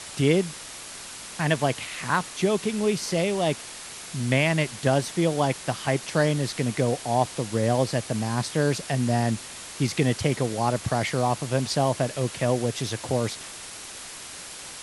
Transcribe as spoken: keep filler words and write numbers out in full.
did kind of like half jokingly say like, man, it does feel like the hype train is going to go off the rails at the Masters, and then he's going to take a lot of pressure off of himself at Oak Hill, which is, of course,